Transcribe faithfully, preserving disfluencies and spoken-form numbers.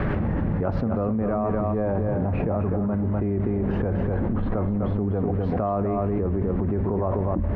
Já jsem velmi rád, že naše argumenty před ústavním soudem obstály. Chtěl bych poděkovat